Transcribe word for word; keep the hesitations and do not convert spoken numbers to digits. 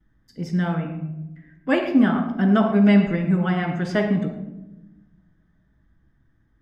is knowing. Waking up and not remembering who I am for a second